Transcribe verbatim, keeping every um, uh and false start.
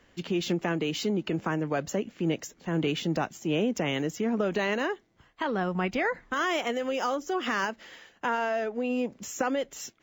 Education Foundation. You can find their website, phoenix foundation dot c a. Diana's here. Hello, Diana. Hello, my dear. Hi. And then we also have, uh, we Summit